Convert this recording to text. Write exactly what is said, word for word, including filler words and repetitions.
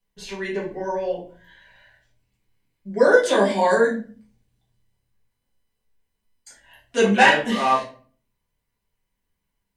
to read the oral. Words are hard. The met.